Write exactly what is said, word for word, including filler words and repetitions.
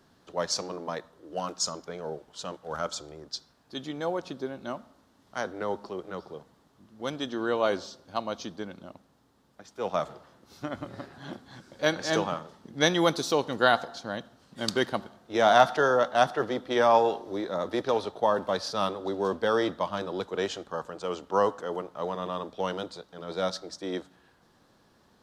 why someone might want something or some or have some needs. Did you know what you didn't know? I had no clue. No clue. When did you realize how much you didn't know? I still haven't. and, I still and haven't. Then you went to Silicon Graphics, right? And big company. Yeah. After after V P L, we uh, V P L was acquired by Sun. We were buried behind the liquidation preference. I was broke. I went I went on unemployment, and I was asking Steve,